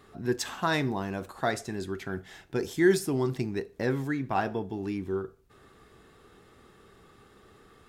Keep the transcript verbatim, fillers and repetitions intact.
the timeline of Christ and his return. But here's the one thing that every Bible believer